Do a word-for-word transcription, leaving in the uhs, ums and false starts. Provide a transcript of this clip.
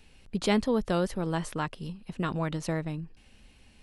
Be gentle with those who are less lucky, if not more deserving.